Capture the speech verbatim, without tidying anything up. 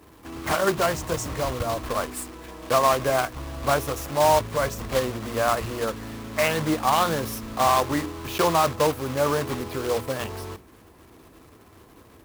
Paradise doesn't come without a price. Not like that. But it's a small price to pay to be out here. And to be honest, uh, we, Sheryl and I both were never into material things.